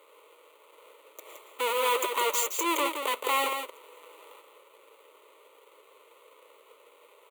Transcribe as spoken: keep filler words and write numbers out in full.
Билет А четыре попал.